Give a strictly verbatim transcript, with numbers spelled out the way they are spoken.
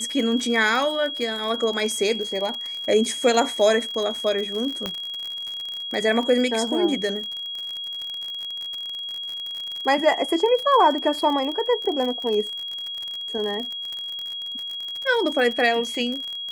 que não tinha aula, que a aula acabou mais cedo, sei lá. A gente foi lá fora e ficou lá fora junto. Mas era uma coisa meio que Aham. escondida, né? Mas é, você tinha me falado que a sua mãe nunca teve problema com isso, né? Não, eu falei pra ela sim.